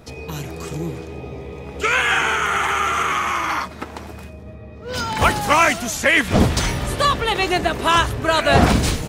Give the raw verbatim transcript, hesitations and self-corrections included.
are cruel. I tried to save them! Stop living in the past, brother!